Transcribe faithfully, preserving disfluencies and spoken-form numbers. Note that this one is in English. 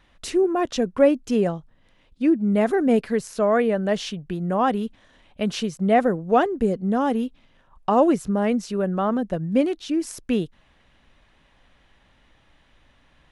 Too much, a great deal. You'd never make her sorry unless she'd be naughty, and she's never one bit naughty. Always minds you and Mamma the minute you speak.